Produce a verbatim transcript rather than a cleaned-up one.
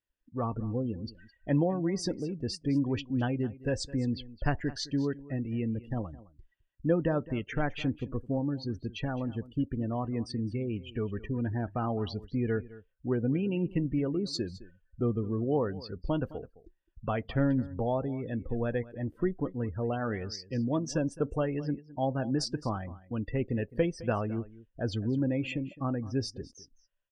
Robin Williams, and more recently distinguished knighted thespians Patrick Stewart and Ian McKellen. No doubt the attraction for performers is the challenge of keeping an audience engaged over two and a half hours of theater, where the meaning can be elusive, though the rewards are plentiful. By turns bawdy and poetic and frequently hilarious, in one sense the play isn't all that mystifying when taken at face value as a rumination on existence.